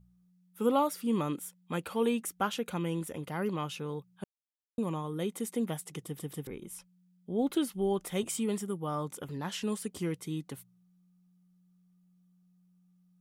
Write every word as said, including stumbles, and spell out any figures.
For the last few months, my colleagues Basha Cummings and Gary Marshall have been working on our latest investigative series. Walter's War takes you into the worlds of national security, defense,